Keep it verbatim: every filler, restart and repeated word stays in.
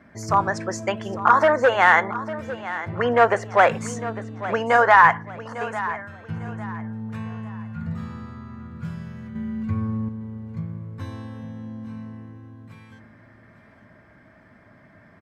The psalmist was thinking, other than, other than we know this place. We know this place. We know that. We know that. We know that.